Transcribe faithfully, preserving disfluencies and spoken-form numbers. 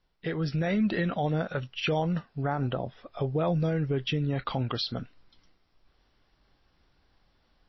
It was named in honor of John Randolph, a well-known Virginia congressman.